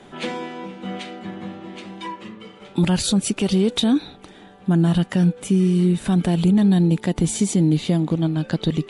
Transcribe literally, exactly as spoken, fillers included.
Mirarisoantsika rehetra manaraka an'ity fandalinana ny katesizmny fiangonana katolika